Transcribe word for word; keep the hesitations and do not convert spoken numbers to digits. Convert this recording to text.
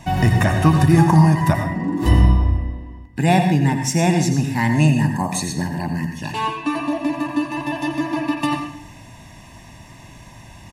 εκατόν τρία κόμμα επτά. Πρέπει να ξέρεις μηχανή να κόψεις μαύρα μάτια.